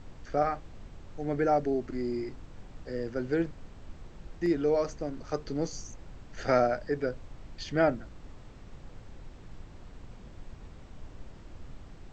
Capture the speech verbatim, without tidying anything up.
دفاع. هما بيلعبوا ب فالفيردي اللي هو اصلا خط نص، فايه ده اشمعنى؟